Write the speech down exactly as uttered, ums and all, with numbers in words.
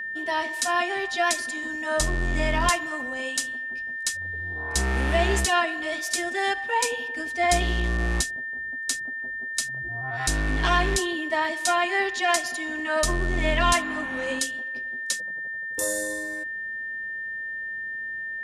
That fire just to know that I'm awake. Raise darkness till the break of day. And I need that fire just to know that I'm awake.